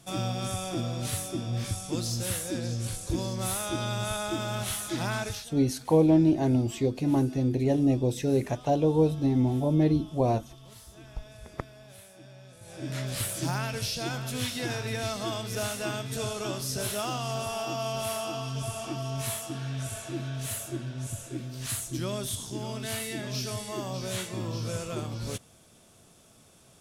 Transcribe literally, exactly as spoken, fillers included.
Swiss Colony anunció que mantendría el negocio de catálogos de Montgomery Ward.